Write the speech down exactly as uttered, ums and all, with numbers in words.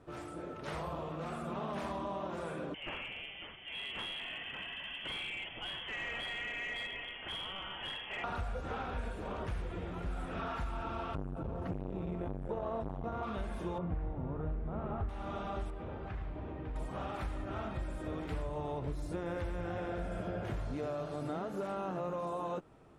یا حسین یا زهرا